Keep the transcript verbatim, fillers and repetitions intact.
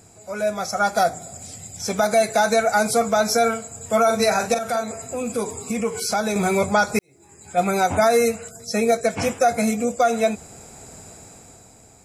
oleh masyarakat. Sebagai kader Ansor Banser, orang diajarkan untuk hidup saling menghormati dan menghargai sehingga tercipta kehidupan yang